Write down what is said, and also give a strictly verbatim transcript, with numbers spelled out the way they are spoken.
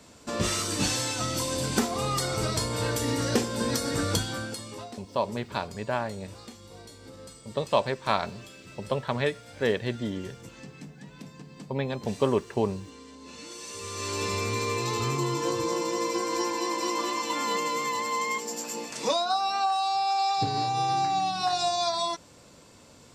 ผมสอบไม่ผ่านไม่ได้ไงผมต้องสอบให้ผ่านผมต้องทำให้เกรดให้ดีเพราะไม่งั้นผมก็หลุดทุน